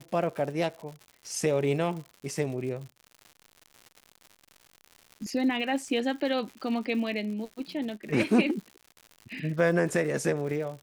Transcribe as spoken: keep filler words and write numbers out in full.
paro cardíaco, se orinó y se murió. Suena graciosa, pero como que mueren mucho, ¿no creen? Bueno, en serio, se murió.